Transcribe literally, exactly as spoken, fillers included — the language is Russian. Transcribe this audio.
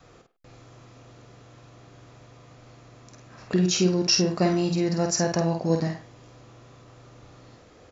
включи лучшую комедию двадцатого года